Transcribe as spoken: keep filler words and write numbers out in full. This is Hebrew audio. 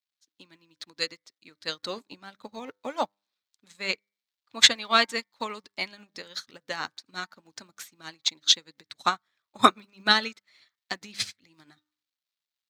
אם אני מתמודדת יותר טוב עם אלכוהול או לא. וכמו שאני רואה את זה, כל עוד אין לנו דרך לדעת מה הכמות המקסימלית שנחשבת בטוחה או המינימלית, עדיף להימנע.